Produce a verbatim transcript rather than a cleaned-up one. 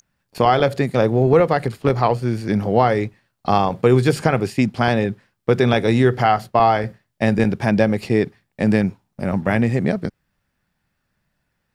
So I left thinking like, well, what if I could flip houses in Hawaii? Um, but it was just kind of a seed planted. But then like a year passed by, and then the pandemic hit, and then you know Brandon hit me up.